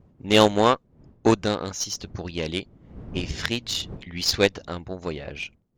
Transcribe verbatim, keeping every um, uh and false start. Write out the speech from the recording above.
Néanmoins, Odin insiste pour y aller, et Frigg lui souhaite un bon voyage.